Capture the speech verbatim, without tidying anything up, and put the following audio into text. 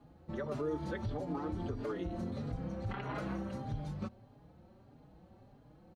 Killebrew six home runs to three.